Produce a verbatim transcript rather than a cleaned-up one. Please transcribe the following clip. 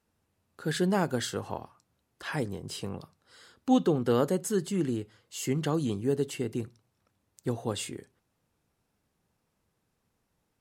可是那个时候啊，太年轻了，不懂得在字句里寻找隐约的确定，又或许